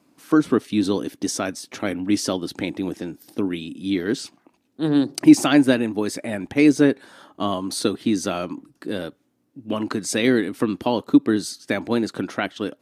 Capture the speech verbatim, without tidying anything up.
first refusal if he decides to try and resell this painting within three years. Mm-hmm. He signs that invoice and pays it. Um, so he's, um, uh, one could say, or from Paula Cooper's standpoint, is contractually